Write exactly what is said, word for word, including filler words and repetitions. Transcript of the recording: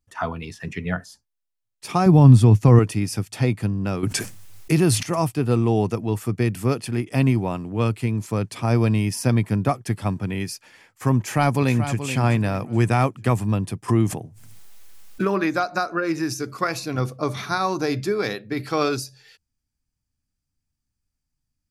Taiwanese engineers. Taiwan's authorities have taken note. It has drafted a law that will forbid virtually anyone working for Taiwanese semiconductor companies from traveling, traveling to China to without government approval. Lordy, that, that raises the question of, of how they do it, because